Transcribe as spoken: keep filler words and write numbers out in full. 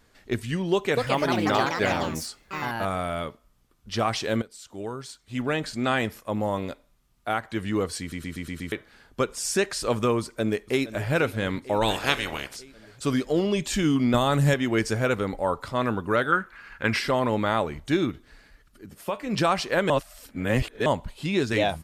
If you look at look how, at many how many knockdowns, knockdowns uh, Josh Emmett scores, he ranks ninth among active U F C, but six of those and the eight ahead of him are all heavyweights. So the only two non-heavyweights ahead of him are Conor McGregor and Sean O'Malley. Dude, fucking Josh Emmett, he is a yeah.